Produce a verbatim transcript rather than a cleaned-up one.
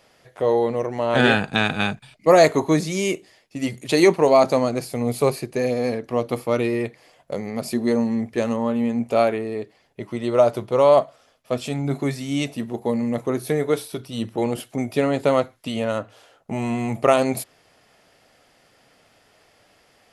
cacao normale. Eh, eh, eh. Però ecco, così ti dico, cioè io ho provato, ma adesso non so se te hai provato a fare, ehm, a seguire un piano alimentare equilibrato, però facendo così, tipo con una colazione di questo tipo, uno spuntino a metà mattina, un pranzo